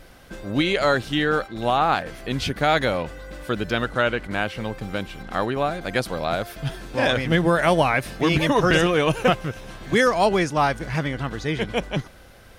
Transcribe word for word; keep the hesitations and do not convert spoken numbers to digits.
We are here live in Chicago for the Democratic National Convention. Are we live? I guess we're live. Well, yeah, I mean, I mean we're alive. We're, we're barely alive. We're always live having a conversation.